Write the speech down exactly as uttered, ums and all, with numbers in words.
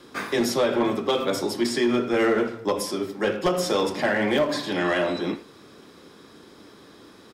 Inside one of the blood vessels, we see that there are lots of red blood cells carrying the oxygen around in.